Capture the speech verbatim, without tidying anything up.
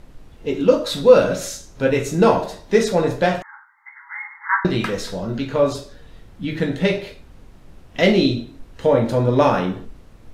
It looks worse, but it's not. This one is better. It's handy, this one, because you can pick any point on the line